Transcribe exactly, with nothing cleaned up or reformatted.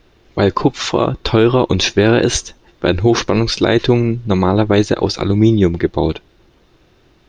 Weil Kupfer teurer und schwerer ist, werden Hochspannungsleitungen normalerweise aus Aluminium gebaut.